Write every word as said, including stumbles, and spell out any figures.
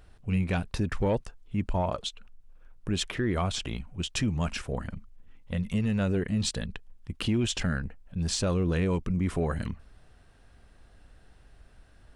When he got to the twelfth, he paused, but his curiosity was too much for him, and in another instant the key was turned and the cellar lay open before him.